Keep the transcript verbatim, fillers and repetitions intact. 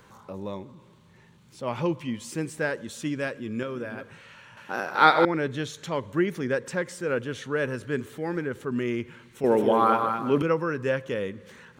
alone. So I hope you sense that, you see that, you know that. I, I want to just talk briefly. That text that I just read has been formative for me for a while, a little bit over a decade.